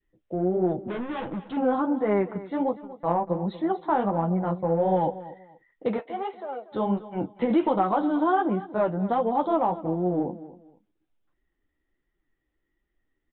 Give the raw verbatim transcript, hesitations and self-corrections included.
있고 몇 명 있기는 한데 그 친구들 나랑 너무 실력 차이가 많이 나서 이게 테니스는 좀 데리고 나가주는 사람이 있어야 는다고 하더라고.